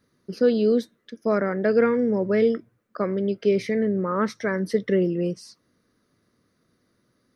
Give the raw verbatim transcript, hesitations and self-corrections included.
Also used for underground mobile communication and mass transit railways.